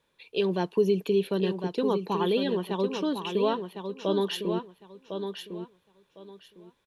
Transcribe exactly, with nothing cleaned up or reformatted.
Et on va poser le téléphone Et à on va côté, on va poser le parler, téléphone on à va faire côté, on autre va chose, tu parler, vois? on va faire autre chose, Pendant que je tu fais mon vois? Pendant que je fais mon